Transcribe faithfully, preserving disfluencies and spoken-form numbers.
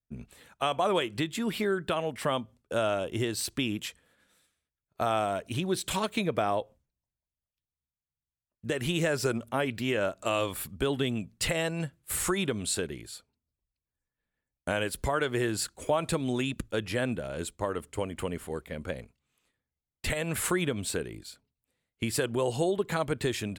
Uh, by the way, did you hear Donald Trump, uh, his speech? Uh, he was talking about that he has an idea of building ten freedom cities. And it's part of his quantum leap agenda as part of twenty twenty-four campaign. ten freedom cities. He said, we'll hold a competition